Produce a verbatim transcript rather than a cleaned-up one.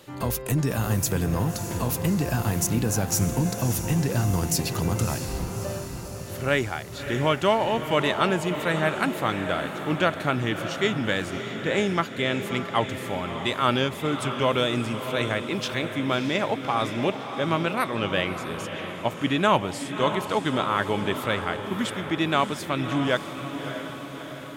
Auf N D R eins Welle Nord, auf N D R eins Niedersachsen und auf N D R neunzig Komma drei. Freiheit. Die holt da ab, wo die andere sind Freiheit anfangen deit. Und das kann heel verschieden werden. Der eine macht gern flink Auto fahren. Der andere fühlt sich dort in seine Freiheit einschränkt, wie man mehr aufpassen muss, wenn man mit Rad unterwegs ist. Auch bei den Nabels. Da gibt es auch immer Arge um die Freiheit. Zum Beispiel bei den Nabels von Julia